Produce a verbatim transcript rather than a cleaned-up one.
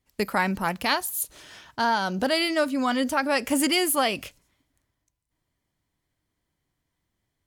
the crime podcasts. Um, but I didn't know if you wanted to talk about it because it is like